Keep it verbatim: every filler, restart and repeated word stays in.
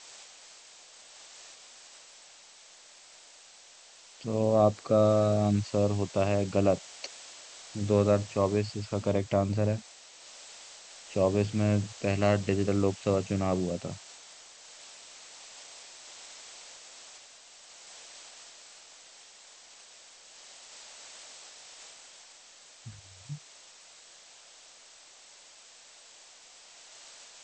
तो आपका आंसर होता है गलत। दो हज़ार चौबीस इसका करेक्ट आंसर है। चौबीस में पहला डिजिटल लोकसभा चुनाव हुआ था।